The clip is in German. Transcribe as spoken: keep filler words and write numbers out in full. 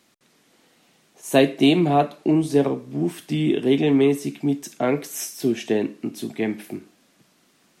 Seitdem hat unser Bufdi regelmäßig mit Angstzuständen zu kämpfen.